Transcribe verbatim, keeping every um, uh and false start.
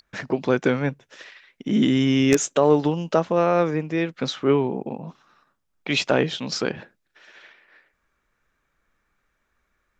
completamente. E esse tal aluno estava a vender, penso eu, cristais, não sei.